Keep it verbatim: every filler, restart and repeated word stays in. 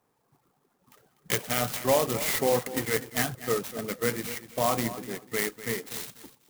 It has rather short erect antlers and a reddish body with a grey face.